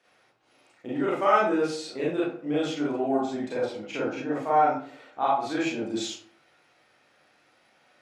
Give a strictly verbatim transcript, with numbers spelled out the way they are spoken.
And you're going to find this in the ministry of the Lord's New Testament church. You're going to find opposition of this